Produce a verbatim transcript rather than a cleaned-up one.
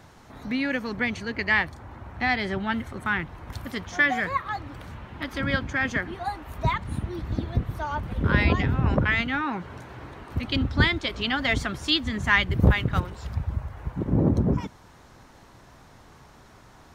Beautiful branch. Look at that. That is a wonderful find. It's a treasure. That's a real treasure. I know. I know. You can plant it. You know, there's some seeds inside the pine cones.